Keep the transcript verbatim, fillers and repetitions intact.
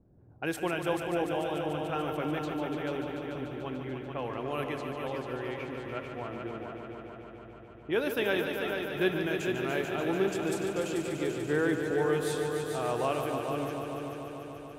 I just want to don't put it all at one time. If I mix them all together, it becomes one unit color. I want to get some color variation, so that's why I'm doing that. The other thing I, I didn't mention, and I, I will mention this especially if you get very porous, uh, a lot of inclusion.